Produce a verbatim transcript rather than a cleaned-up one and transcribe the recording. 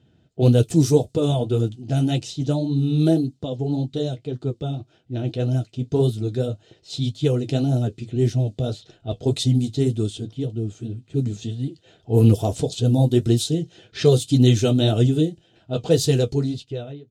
On a toujours peur de, d'un accident, même pas volontaire, quelque part. Il y a un canard qui pose, le gars, s'il tire le canard et puis que les gens passent à proximité de ce tir de feu du fusil, on aura forcément des blessés, chose qui n'est jamais arrivée. Après, c'est la police qui arrive.